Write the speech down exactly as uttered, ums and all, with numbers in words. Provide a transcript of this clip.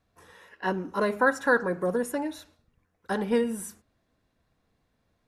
Um, and I first heard my brother sing it, and his